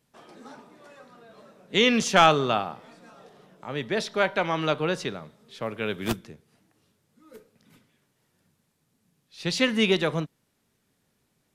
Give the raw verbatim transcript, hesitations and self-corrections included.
ইনশাআল্লাহ। আমি বেশ কয়েকটা মামলা করেছিলাম সরকারের বিরুদ্ধে। শেষের দিকে যখন